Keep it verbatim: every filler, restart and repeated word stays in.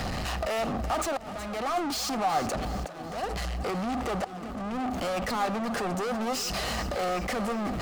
E, atalardan gelen bir şey vardı. E, büyük dedemin e, kalbini kırdığı bir e, kadın